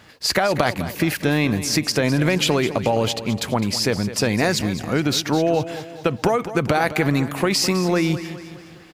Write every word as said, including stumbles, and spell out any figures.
Scaled back in fifteen and sixteen and eventually abolished in twenty seventeen. As we know, the straw that broke the back of an increasingly